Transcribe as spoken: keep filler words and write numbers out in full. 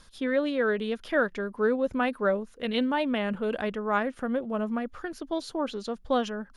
peculiarity of character grew with my growth, and in my manhood I derived from it one of my principal sources of pleasure.